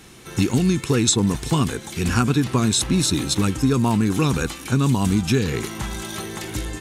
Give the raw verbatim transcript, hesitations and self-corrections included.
the only place on the planet inhabited by species like the Amami rabbit and Amami jay.